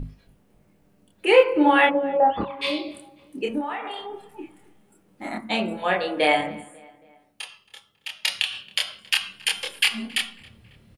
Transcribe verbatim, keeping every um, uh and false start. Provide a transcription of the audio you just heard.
Good morning. Good morning. Good morning, Dance.